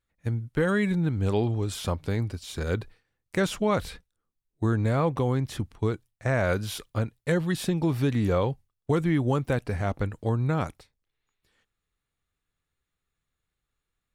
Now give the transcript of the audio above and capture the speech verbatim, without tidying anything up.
and buried in the middle was something that said, guess what? We're now going to put ads on every single video, whether you want that to happen or not.